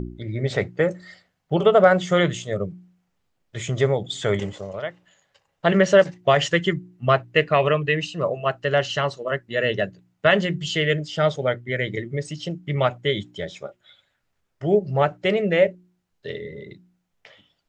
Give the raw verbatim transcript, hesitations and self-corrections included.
ilgimi çekti. Burada da ben şöyle düşünüyorum. Düşüncemi söyleyeyim son olarak. Hani mesela baştaki madde kavramı demiştim ya, o maddeler şans olarak bir araya geldi. Bence bir şeylerin şans olarak bir araya gelebilmesi için bir maddeye ihtiyaç var. Bu maddenin de e,